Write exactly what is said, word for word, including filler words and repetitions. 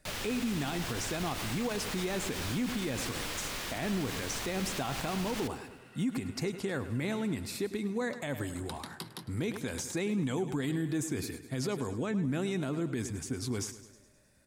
eighty-nine percent off U S P S and U P S rates. And with the Stamps dot com mobile app, you can take care of mailing and shipping wherever you are. Make the same no-brainer decision as over one million other businesses with